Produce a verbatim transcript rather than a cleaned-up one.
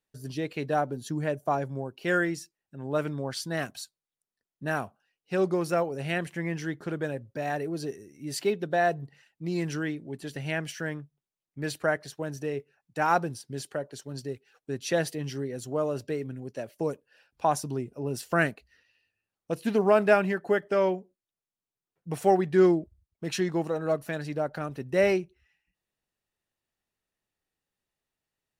than J K. Dobbins, who had five more carries and eleven more snaps. Now, Hill goes out with a hamstring injury. Could have been a bad, it was a, he escaped a bad knee injury with just a hamstring, missed practice Wednesday. Dobbins missed practice Wednesday with a chest injury, as well as Bateman with that foot, possibly Liz Frank. Let's do the rundown here quick, though. Before we do, make sure you go over to underdog fantasy dot com today.